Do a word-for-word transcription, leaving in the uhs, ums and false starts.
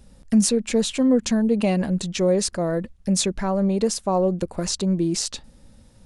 And Sir Tristram returned again unto Joyous Gard, and Sir Palomides followed the questing beast.